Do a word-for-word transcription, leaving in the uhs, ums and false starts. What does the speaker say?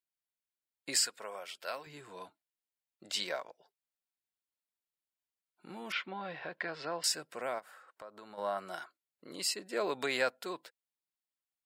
И сопровождал его дьявол. «Муж мой оказался прав», — подумала она. «Не сидела бы я тут,